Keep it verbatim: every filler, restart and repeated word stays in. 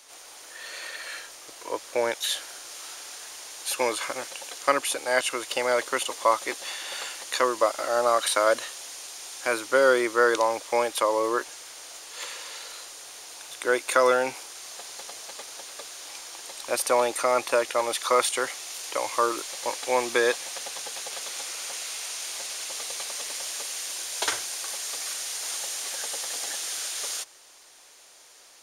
Both points. This one was one hundred percent natural as it came out of the crystal pocket, covered by iron oxide. Has very, very long points all over it. It's great coloring. That's the only contact on this cluster. Don't hurt it one bit.